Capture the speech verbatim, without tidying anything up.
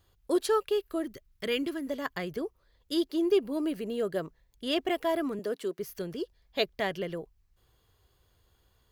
Uchoke curd రెండువందల ఐదు ఈ కింది భూమి వినియోగం ఏ ప్రకారం ఉందో చూపిస్తుంది హెక్టార్లలో.